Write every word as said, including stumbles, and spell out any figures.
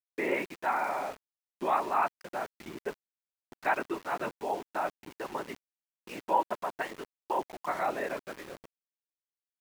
bem, tá tua lata da vida. O cara do nada volta à vida, mano. E volta pra tá indo louco com a galera, tá ligado?